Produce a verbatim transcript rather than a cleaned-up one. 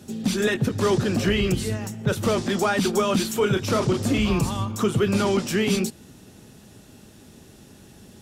led to broken dreams. That's probably why the world is full of troubled teens, cause with no dreams